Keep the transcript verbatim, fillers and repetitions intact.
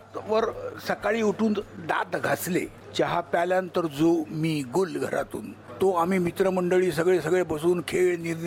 वर सकाळी उठून दात घासले, चहा प्याल्यानंतर जो मी गुल घरातून, तो आम्ही मित्रमंडळी सगळे सगळे बसून खेळ निर्णय